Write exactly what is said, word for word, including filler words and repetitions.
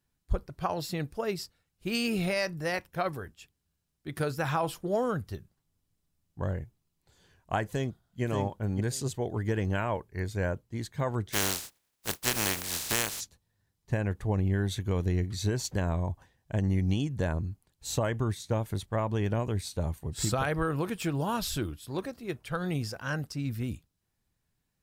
put the policy in place, he had that coverage because the house warranted. Right. I think, you know, and this is what we're getting out, is that these coverages that didn't exist ten or twenty years ago, they exist now, and you need them. Cyber stuff is probably another stuff. With people. Cyber, look at your lawsuits. Look at the attorneys on T V.